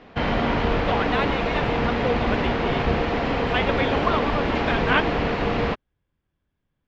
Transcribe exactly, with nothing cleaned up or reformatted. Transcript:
ก่อนหน้านี้ก็ยังทำตัวปกติดีใครจะไปรู้หรอกว่าเขาคิดแบบนั้น